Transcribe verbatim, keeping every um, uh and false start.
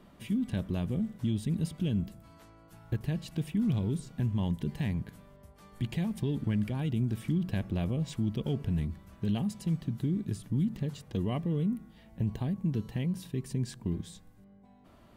fuel tap lever using a splint. Attach the fuel hose and mount the tank. Be careful when guiding the fuel tap lever through the opening. The last thing to do is reattach the rubber ring and tighten the tank's fixing screws.